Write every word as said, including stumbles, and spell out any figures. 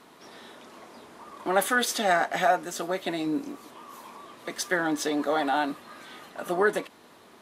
When I first ha had this awakening experiencing going on, the word that